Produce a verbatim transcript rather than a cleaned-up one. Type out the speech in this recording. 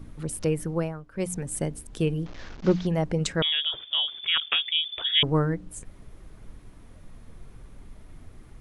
Never stays away on Christmas, said Kitty, looking up into her words.